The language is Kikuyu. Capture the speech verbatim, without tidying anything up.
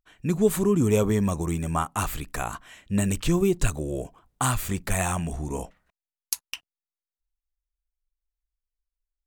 nĩguo bũrũri ũrĩa wĩ magũrũ-inĩ ma Afrika na nĩkĩo wĩtagwo Afrika ya mũhuro.